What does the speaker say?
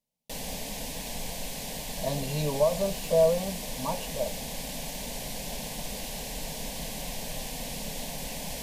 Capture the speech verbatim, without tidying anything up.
And he wasn't faring much better.